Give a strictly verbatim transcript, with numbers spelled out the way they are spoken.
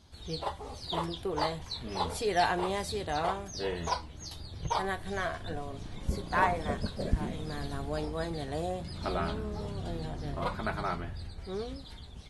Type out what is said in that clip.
bentuknya sira amia sira anak-anak lo style lah kayak mana woi-woinya le. Kalah. Oh, kalah-kalah me. Hmm.